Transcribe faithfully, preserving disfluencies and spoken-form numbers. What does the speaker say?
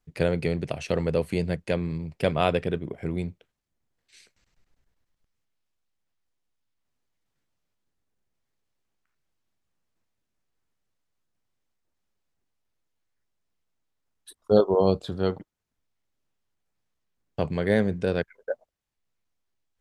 الكلام الجميل بتاع شرم ده، وفي هناك كام كام قعده كده بيبقوا حلوين. تريفاجو، اه تريفاجو. طب ما جامد ده ده.